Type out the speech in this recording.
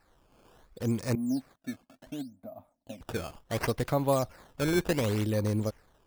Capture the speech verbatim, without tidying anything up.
en, en mystisk krydda, tänkte jag. Alltså att det kan vara en liten alien